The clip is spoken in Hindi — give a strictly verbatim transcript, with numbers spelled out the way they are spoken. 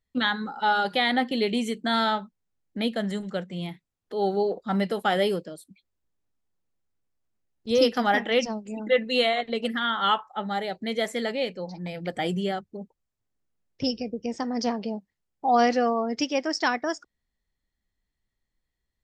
मैम क्या है ना कि लेडीज इतना नहीं कंज्यूम करती हैं, तो वो हमें तो फायदा ही होता है उसमें। ये एक ठीक है, हमारा समझ ट्रेड आ गया। सीक्रेट भी है, लेकिन हाँ आप हमारे अपने जैसे लगे तो हमने बता ही दिया आपको। ठीक है ठीक है, समझ आ गया। और अ, ठीक है, तो स्टार्टर्स